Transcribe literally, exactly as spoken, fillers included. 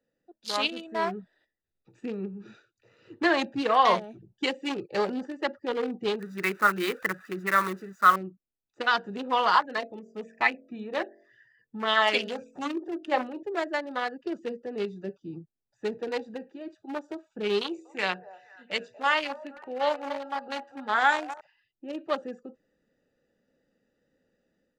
Nossa, China. sim. Sim. Não, e pior É. que, assim, eu não sei se é porque eu não entendo direito a letra, porque geralmente eles falam, sei lá, tudo enrolado, né, como se fosse caipira, mas eu Sim. sinto que é muito mais animado que o sertanejo daqui. O sertanejo daqui é tipo uma sofrência, é tipo: "Ai, eu fui corno, eu não aguento mais". E aí, pô, você escuta